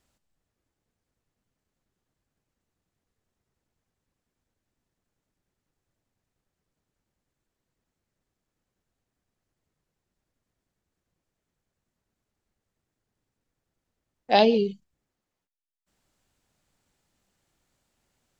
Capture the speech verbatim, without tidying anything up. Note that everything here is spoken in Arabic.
اي.